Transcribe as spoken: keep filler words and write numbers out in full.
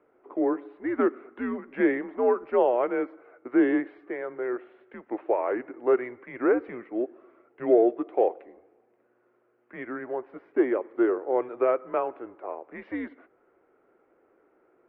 Of course, neither do James nor John, as they stand there stupefied, letting Peter, as usual, do all the talking. Peter, he wants to stay up there on that mountaintop. He sees